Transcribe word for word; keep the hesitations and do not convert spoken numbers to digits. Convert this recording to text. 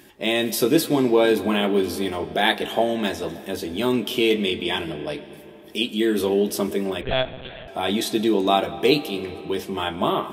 And so this one was when I was, you know, back at home as a, as a young kid, maybe, I don't know, like eight years old, something like that. I used to do a lot of baking with my mom.